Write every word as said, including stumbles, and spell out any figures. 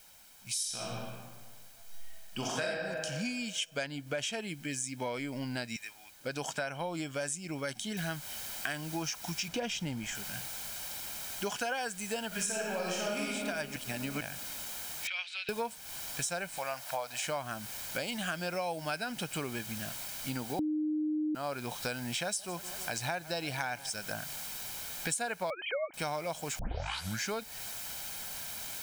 بیست سال دختری بود که هیچ بنی بشری به زیبایی اون ندیده بود و دخترهای وزیر و وکیل هم انگشت کوچیکش نمی شدن. دختره از دیدن پسر پادشاه هیچ تعجب نمی کرد. شاهزاده گفت پسر فلان پادشاه هم و این همه راه اومدم تا تو رو ببینم. اینو گفت کنار دختره نشست و از هر دری حرف زدن. پسر پادشاه که حالا خوشحال شد